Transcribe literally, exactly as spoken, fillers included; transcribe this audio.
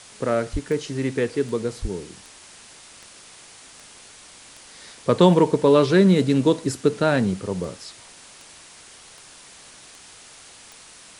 Практика четыре-пять лет богословия. Потом в рукоположении один год испытаний пробации.